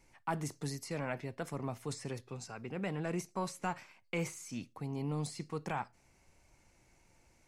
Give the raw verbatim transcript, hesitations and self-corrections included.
a disposizione la piattaforma fosse responsabile. Bene, la risposta è sì, quindi non si potrà